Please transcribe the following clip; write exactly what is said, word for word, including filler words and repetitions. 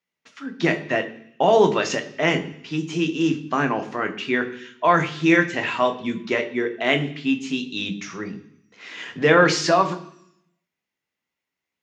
Forget that all of us at N P T E Final Frontier are here to help you get your N P T E dream. There are several